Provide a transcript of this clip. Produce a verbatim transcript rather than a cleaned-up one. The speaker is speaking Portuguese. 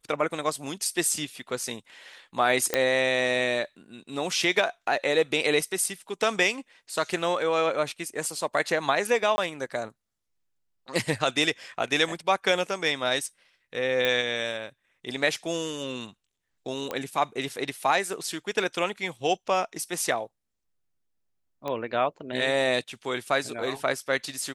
trabalha com um negócio muito específico, assim. Mas é, n- não chega. a- Ela é bem, ela é específico também, só que não, eu, eu acho que essa sua parte é mais legal ainda, cara. A dele, a dele é muito bacana também, mas é, ele mexe com, com ele, fa, ele, ele faz o circuito eletrônico em roupa especial. Oh, legal também. É, tipo, ele faz, ele Legal. faz parte de